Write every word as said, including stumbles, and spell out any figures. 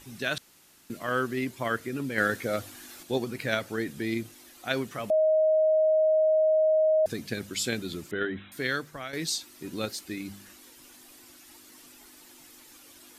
destination R V park in America, what would the cap rate be? I would probably think ten percent is a very fair price. It lets the